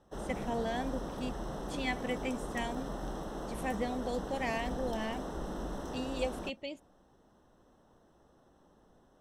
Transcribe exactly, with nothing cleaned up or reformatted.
Você falando que tinha a pretensão de fazer um doutorado lá, e eu fiquei pens